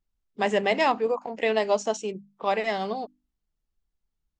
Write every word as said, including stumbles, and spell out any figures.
Mas é melhor, viu? Eu comprei um negócio assim, coreano.